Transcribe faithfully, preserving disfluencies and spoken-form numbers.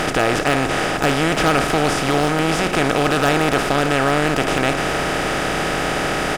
days, and are you trying to force your music, and or do they need to find their own to connect?